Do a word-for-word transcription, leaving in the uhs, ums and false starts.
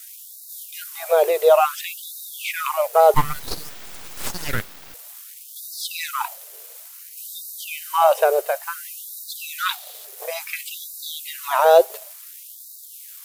احتمال دراسي الشهر القادم سيرة سيرة سنتكلم سيرة في كتاب المعاد